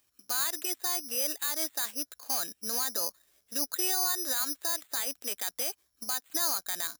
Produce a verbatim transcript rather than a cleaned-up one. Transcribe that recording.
ᱵᱟᱨ ᱜᱮᱥᱟᱭ ᱜᱮᱞ ᱟᱨᱮ ᱥᱟᱹᱦᱤᱛ ᱠᱷᱚᱱ ᱱᱚᱣᱟ ᱫᱚ ᱨᱩᱠᱷᱤᱭᱟᱹᱣᱟᱱ ᱨᱟᱢᱥᱟᱨ ᱥᱟᱭᱤᱴ ᱞᱮᱠᱟᱛᱮ ᱵᱟᱪᱷᱱᱟᱣ ᱟᱠᱟᱱᱟ।